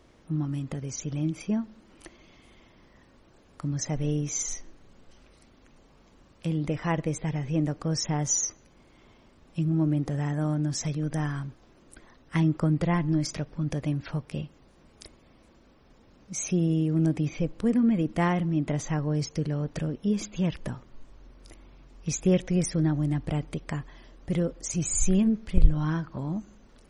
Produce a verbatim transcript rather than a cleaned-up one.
un momento de silencio. Como sabéis, el dejar de estar haciendo cosas en un momento dado nos ayuda a encontrar nuestro punto de enfoque. Si uno dice, puedo meditar mientras hago esto y lo otro, y es cierto, es cierto y es una buena práctica, pero si siempre lo hago,